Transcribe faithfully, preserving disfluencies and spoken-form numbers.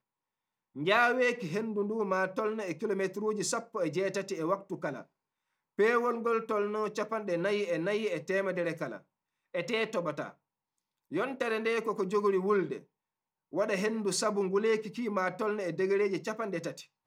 njaweeki hendu ndu ma tolno e kilometre uji sappo e jeetati e waktu kala peewol ngol tolno capanɗe nayi e nayi e temedere kala e te toɓata yontere nde koko jogori wulde waɗa hendu sabu nguleeki ki ma tolno e degereji capanɗe tati